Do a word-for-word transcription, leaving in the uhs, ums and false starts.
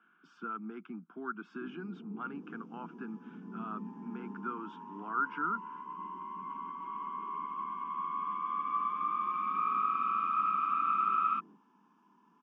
Uh, making poor decisions. Money can often uh, make those larger.